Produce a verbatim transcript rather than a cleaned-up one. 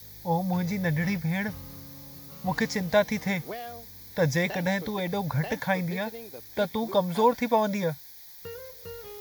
ओ मुंहिंजी नंढड़ी भेण, मूंखे चिंता थी थिए त जेकॾहिं तूं एॾो घटि खाईंदीअ त तूं कमज़ोर थी पवंदीअ।